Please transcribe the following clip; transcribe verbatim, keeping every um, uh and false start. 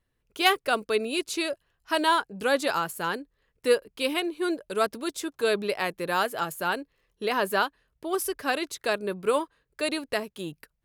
کینٛہہ کمپنیہِ چھِ ہنا درٛوجہِ آسان تہٕ کینٛہَن ہُنٛد رۄطبہٕ چھُ قٲبلِ اعتراض آسان لہذا پونٛسہٕ خرٕچ کرنہٕ برٛونٛہہ کٔرِو تحقیق۔